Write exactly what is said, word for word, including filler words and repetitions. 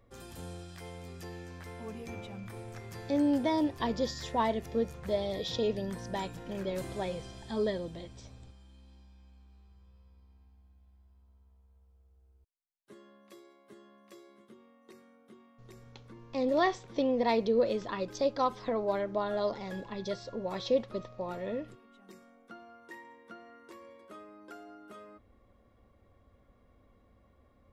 And then I just try to put the shavings back in their place a little bit. And the last thing that I do is I take off her water bottle and I just wash it with water.